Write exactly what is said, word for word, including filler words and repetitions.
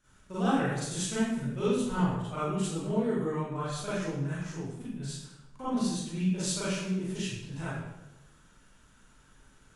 The latter is to strengthen those powers by which the warrior girl, by special natural fitness, promises to be especially efficient in battle.